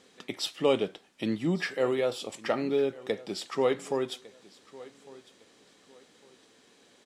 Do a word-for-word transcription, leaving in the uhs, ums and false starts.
exploited, and huge areas of jungle get destroyed for its